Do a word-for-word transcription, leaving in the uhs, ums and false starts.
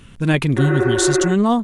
Then I can go with my sister-in-law?